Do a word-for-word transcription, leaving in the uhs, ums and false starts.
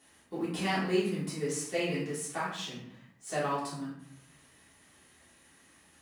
But we can't leave him to his fate in this fashion, said Altman.